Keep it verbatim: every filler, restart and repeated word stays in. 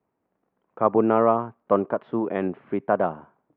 carbonara, tonkatsu, and fritada.